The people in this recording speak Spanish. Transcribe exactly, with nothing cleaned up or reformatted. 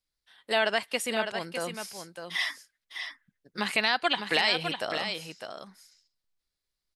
La verdad es que sí La me verdad es que apunto. sí me apunto. Más que nada por las Más que nada playas por y las todo. playas y todo.